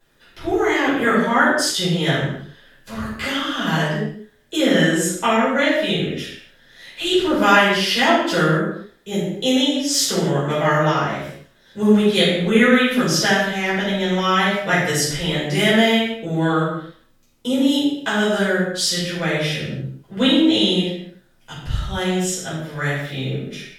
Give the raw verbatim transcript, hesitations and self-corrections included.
Pour out your hearts to him, for God is our refuge. He provides shelter in any storm of our life. When we get weary from stuff happening in life, like this pandemic or any other situation, we need a place of refuge.